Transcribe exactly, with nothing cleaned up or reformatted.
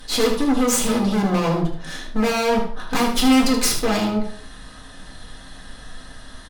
Shaking his head, he moaned, "No, I can't explain.